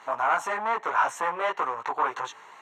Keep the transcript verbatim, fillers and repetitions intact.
もうななせんメートルはっせんメートルのところに閉じ